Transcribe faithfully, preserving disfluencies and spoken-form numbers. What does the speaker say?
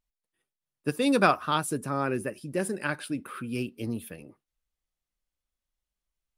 The thing about Hasatan is that he doesn't actually create anything.